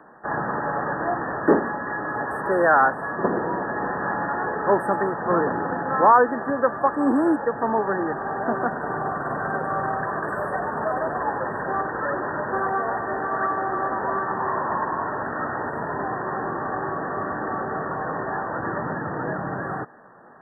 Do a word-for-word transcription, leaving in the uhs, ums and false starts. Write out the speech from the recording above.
That's chaos. Oh, something exploded. Wow, you can feel the fucking heat from over here.